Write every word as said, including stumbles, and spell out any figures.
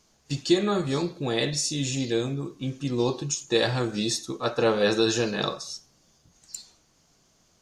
Pequeno avião com hélice girando em piloto de terra visto através das janelas.